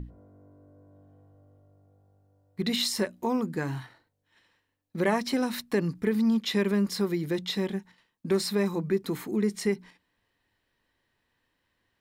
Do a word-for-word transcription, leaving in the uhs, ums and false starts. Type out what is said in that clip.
Když se Olga vrátila v ten první červencový večer do svého bytu v ulici,